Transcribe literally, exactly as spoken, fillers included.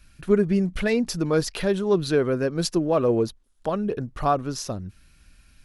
It would have been plain to the most casual observer that Mister Waller was fond and proud of his son.